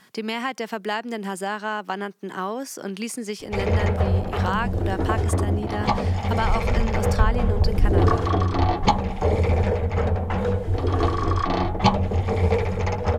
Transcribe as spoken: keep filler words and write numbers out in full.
Die Mehrheit der verbleibenden Hazara wanderten aus und ließen sich in Ländern wie Irak oder Pakistan nieder, aber auch in Australien und in Kanada.